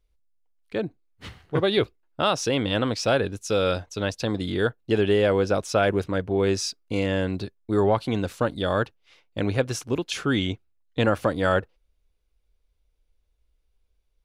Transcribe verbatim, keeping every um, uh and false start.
Good. What about you? Ah, same, man. I'm excited. It's a, it's a nice time of the year. The other day I was outside with my boys and we were walking in the front yard and we have this little tree in our front yard.